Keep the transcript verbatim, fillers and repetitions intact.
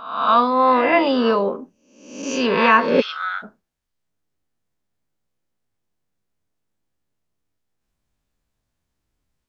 哦，那你有血压计吗？